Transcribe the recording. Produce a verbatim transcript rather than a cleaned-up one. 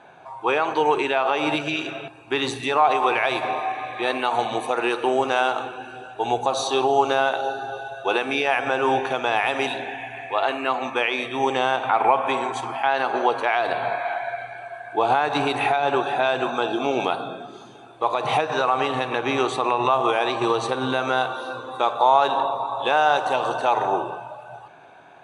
وينظر إلى غيره بالازدراء والعيب بأنهم مفرطون ومقصرون ولم يعملوا كما عمل، وأنهم بعيدون عن ربهم سبحانه وتعالى. وهذه الحال حال مذمومة، وقد حذر منها النبي صلى الله عليه وسلم فقال: لا تغتروا.